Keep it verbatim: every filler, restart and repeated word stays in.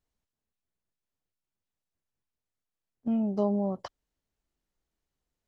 음, 너무